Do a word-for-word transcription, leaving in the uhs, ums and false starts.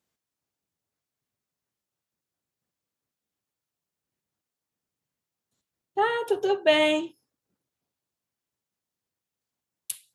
Ah, tudo bem.